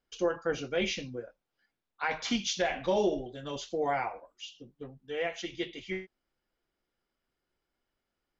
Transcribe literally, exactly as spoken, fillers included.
historic preservation with, I teach that gold in those four hours. The, the, they actually get to hear